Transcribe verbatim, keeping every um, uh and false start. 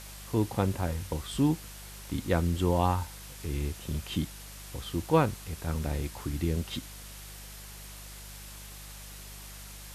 好款待牧师伫炎热的天气，牧师馆会当来开冷气。